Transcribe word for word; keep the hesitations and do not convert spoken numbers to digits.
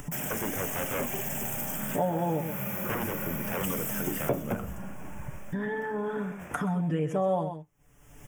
사실 더 가서 어. 거기서부터 이제 자전거를 타기 시작한 거야. 강원도에서